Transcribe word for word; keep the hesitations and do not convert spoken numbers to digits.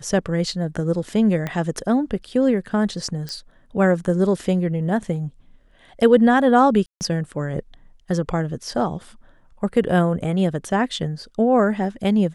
separation of the little finger, have its own peculiar consciousness, whereof the little finger knew nothing, it would not at all be concerned for it as a part of itself, or could own any of its actions, or have any of